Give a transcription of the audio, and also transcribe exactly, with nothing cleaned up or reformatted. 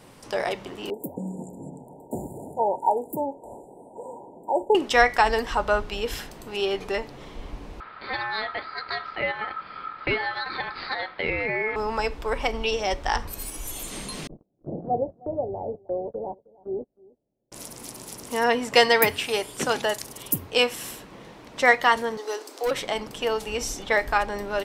I believe. Oh, I think I think jar cannon haba beef with oh, my poor Henrietta. But it's still alive though. Yeah, he's gonna retreat so that if jar cannon will push and kill this, jar cannon will